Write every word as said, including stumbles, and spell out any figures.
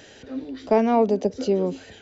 канал детективов